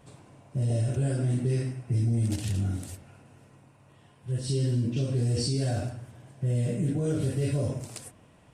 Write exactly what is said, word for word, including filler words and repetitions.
eh, realmente es muy emocionante. Recién yo que decía, eh, el pueblo festejó,